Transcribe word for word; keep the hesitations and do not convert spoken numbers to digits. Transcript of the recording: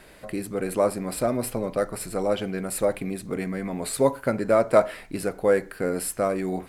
Izbore izlazimo samostalno, tako se zalažem da i na svakim izborima imamo svog kandidata iza kojeg staju